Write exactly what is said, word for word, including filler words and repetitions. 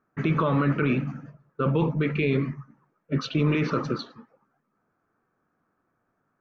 Commentary, the book became extremely successful.